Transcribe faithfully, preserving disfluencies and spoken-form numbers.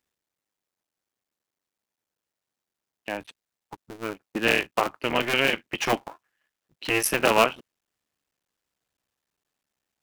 Gerçekten çok güzel. Bir de baktığıma göre birçok kilise de var.